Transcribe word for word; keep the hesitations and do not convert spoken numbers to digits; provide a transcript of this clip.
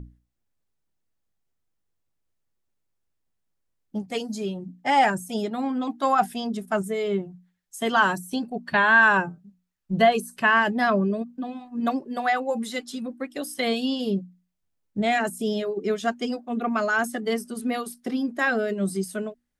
Entendi. É, assim, eu não, não tô a fim de fazer, sei lá, cinco k dez k não, não, não, não, não é o objetivo, porque eu sei, né, assim, eu, eu já tenho condromalácia desde os meus trinta anos, isso não.